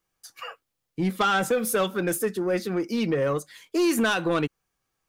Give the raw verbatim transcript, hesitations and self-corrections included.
he finds himself in a situation with emails, he's not going to